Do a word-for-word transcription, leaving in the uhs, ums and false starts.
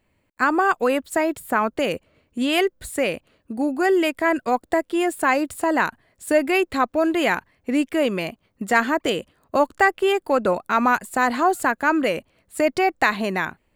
ᱟᱢᱟᱜ ᱳᱭᱮᱵᱽᱥᱟᱭᱤᱴ ᱥᱟᱶᱛᱮ ᱤᱭᱮᱞᱯ ᱥᱮ ᱜᱩᱜᱚᱞ ᱞᱮᱠᱟᱱ ᱚᱠᱛᱟᱠᱤᱭᱟᱹ ᱥᱟᱭᱤᱴ ᱥᱟᱞᱟᱜ ᱥᱟᱹᱜᱟᱹᱭ ᱛᱷᱟᱯᱚᱱ ᱨᱮᱭᱟᱜ ᱨᱤᱠᱟᱹᱭ ᱢᱮ ᱡᱟᱦᱟᱸᱛᱮ ᱚᱠᱛᱟᱠᱤᱭᱟᱹ ᱠᱚᱫᱚ ᱟᱢᱟᱜ ᱥᱟᱨᱦᱟᱣ ᱥᱟᱠᱟᱢ ᱨᱮ ᱥᱮᱴᱮᱨ ᱛᱟᱦᱮᱱᱟ ᱾